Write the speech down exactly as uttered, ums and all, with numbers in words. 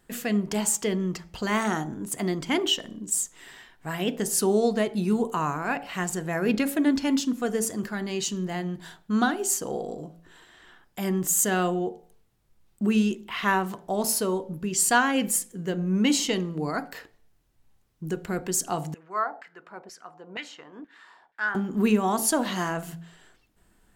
different destined plans and intentions, right? The soul that you are has a very different intention for this incarnation than my soul. And so we have also, besides the mission work, the purpose of the work, the purpose of the mission, um, we also have